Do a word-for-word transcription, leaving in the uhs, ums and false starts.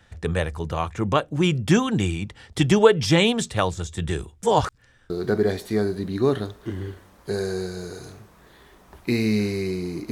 the medical doctor, but we do need to do what James tells us to do. Look. Da per la festividad de Bigorra. Mm-hmm. uh, e